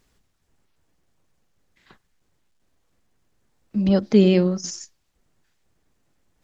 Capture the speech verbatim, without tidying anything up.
Meu Deus.